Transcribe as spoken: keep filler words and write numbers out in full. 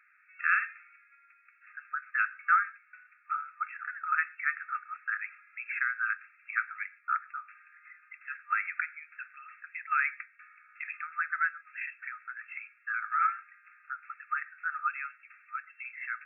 Dad? What's happening? Well, we're just going to go ahead and check a couple of settings, make sure that we have the right stock tone. It's just like you can use the boost if you'd like. If you don't like the resolution, feel free to change that around. For devices and audios, you can go to these sharp